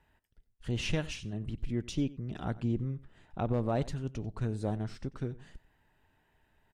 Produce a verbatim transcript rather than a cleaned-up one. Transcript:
Recherchen in Bibliotheken ergeben aber weitere Drucke seiner Stücke